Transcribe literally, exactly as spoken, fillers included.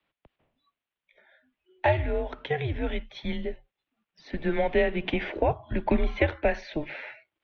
Alors qu'arriverait-il ? se demandait avec effroi le commissaire Passauf.